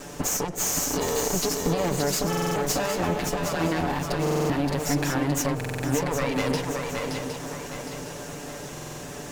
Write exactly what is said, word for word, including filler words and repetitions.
It's, it's uh, just universal. So I know after many different kinds of invigorated.